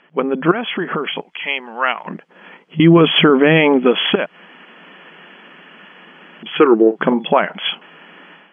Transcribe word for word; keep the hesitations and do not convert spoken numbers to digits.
When the dress rehearsal came around, he was surveying the set. Considerable compliance.